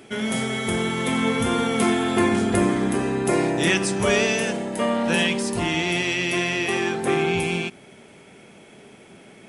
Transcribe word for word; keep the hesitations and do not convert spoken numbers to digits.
It's with Thanksgiving.